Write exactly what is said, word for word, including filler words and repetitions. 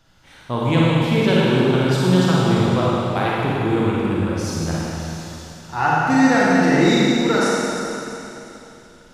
어, 위협 피해자를 모욕하는 소녀상 모형과 말도 모형을 보는 거였습니다. 아들한테 A 플러스